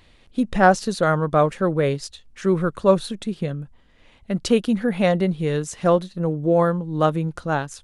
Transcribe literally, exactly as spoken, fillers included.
He passed his arm about her waist, drew her closer to him, and taking her hand in his, held it in a warm, loving clasp.